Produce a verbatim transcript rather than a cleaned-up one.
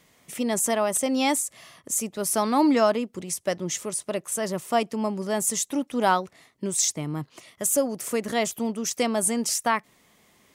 financeira ao S N S, a situação não melhora e por isso pede um esforço para que seja feita uma mudança estrutural no sistema. A saúde foi de resto um dos temas em destaque